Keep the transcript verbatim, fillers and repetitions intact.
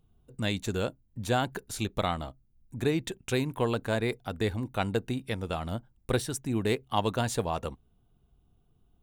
നയിച്ചത് Jack സ്ലിപ്പറാണ്. Great train കൊള്ളക്കാരെ അദ്ദേഹം കണ്ടെത്തി എന്നതാണ് പ്രശസ്തിയുടെ അവകാശവാദം.